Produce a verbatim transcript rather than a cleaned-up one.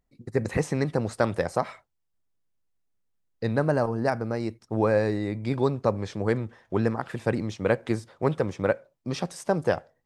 بت- بتحس ان انت مستمتع، صح؟ انما لو اللعب ميت وجي جون، طب مش مهم، واللي معاك في الفريق مش مركز وانت مش مركز، مش هتستمتع.